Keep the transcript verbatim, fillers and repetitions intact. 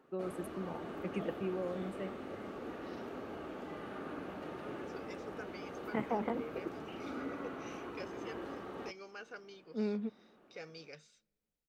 es como equitativo, no sé. Eso, eso también es parte del problema. Casi siempre tengo más amigos uh-huh. que amigas.